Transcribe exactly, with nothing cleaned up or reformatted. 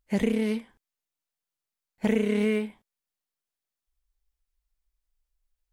R, R.